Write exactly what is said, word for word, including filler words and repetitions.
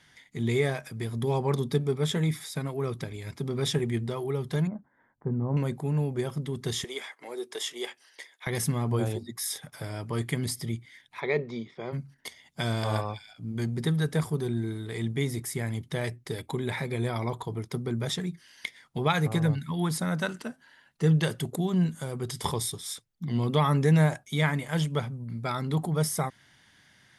اللي هي بياخدوها برضو طب بشري في سنة أولى وتانية. يعني طب بشري بيبدأوا أولى وتانية في إن هم يكونوا بياخدوا تشريح، مواد التشريح، حاجة اسمها بايو ايوه. فيزيكس، بايو كيمستري، الحاجات دي، فاهم؟ آه اه. ب- بتبدأ تاخد البيزكس يعني بتاعت كل حاجة ليها علاقة بالطب البشري. وبعد كده اه. من أول سنة تالتة تبدأ تكون آه، بتتخصص. الموضوع عندنا يعني أشبه بعندكم، بس